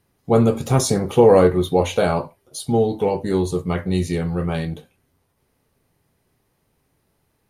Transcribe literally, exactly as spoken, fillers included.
When the potassium chloride was washed out, small globules of magnesium remained.